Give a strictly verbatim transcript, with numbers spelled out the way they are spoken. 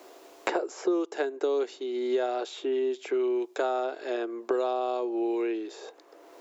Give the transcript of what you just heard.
Katsu tendon, hiyashi, chuka, and bratwurst.